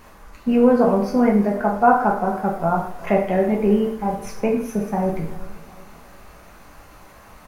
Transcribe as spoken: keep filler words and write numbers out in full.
He was also in the Kappa Kappa Kappa fraternity at Sphinx Society.